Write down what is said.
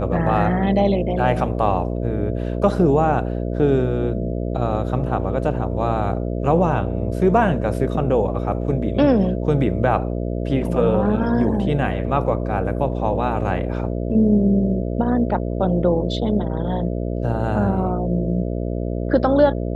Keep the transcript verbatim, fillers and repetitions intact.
ก็แบอ่าบว่าได้เลยได้ได้เลยคำตอบคือก็คือว่าคือเอ่อคำถามมันก็จะถามว่าระหว่างซื้อบ้านกับซื้อคอนโดอะครับคุณบิ๋มอืมคุณบิ๋มแบบ อ่ prefer อยู่าที่ไหนมากกว่ากันแล้วก็เพราะว่าอะไรอะครับอืมบ้านกับคอนโดใช่ไหมใชเอ่่อคือต้องเลือก